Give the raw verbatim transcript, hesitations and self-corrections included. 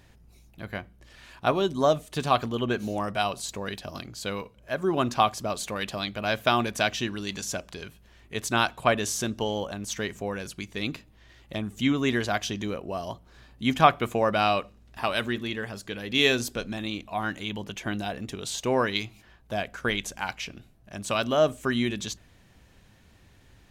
Okay. I would love to talk a little bit more about storytelling. So everyone talks about storytelling, but I've found it's actually really deceptive. It's not quite as simple and straightforward as we think, and few leaders actually do it well. You've talked before about how every leader has good ideas, but many aren't able to turn that into a story that creates action. And so I'd love for you to just